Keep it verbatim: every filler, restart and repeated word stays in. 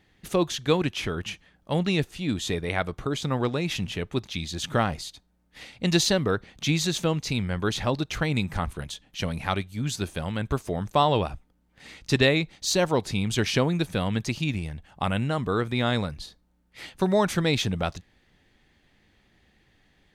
Folks go to church. Only a few say they have a personal relationship with Jesus Christ. In December, Jesus Film team members held a training conference showing how to use the film and perform follow-up. Today, several teams are showing the film in Tahitian on a number of the islands. For more information about the